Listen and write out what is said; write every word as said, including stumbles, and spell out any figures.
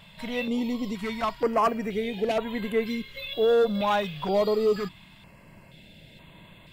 फिर ये नीली भी दिखेगी आपको, लाल भी दिखेगी, गुलाबी भी दिखेगी। Oh my God. और ये जो